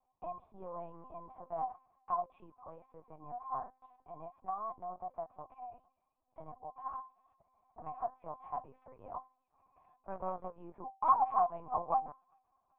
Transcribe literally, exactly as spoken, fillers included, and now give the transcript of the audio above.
and healing into the ouchy places in your heart. And if not, know that that's okay, and it will pass. And my heart feels heavy for you. For those of you who are having a wonderful